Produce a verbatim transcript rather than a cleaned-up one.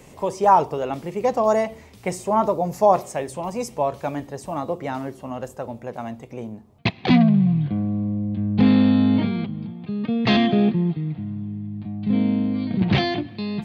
così alto dell'amplificatore che suonato con forza il suono si sporca, mentre suonato piano il suono resta completamente clean.